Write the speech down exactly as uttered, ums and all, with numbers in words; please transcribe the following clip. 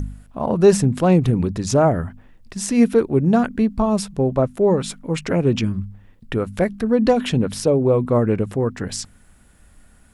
All this inflamed him with desire to see if it would not be possible by force or stratagem to effect the reduction of so well guarded a fortress.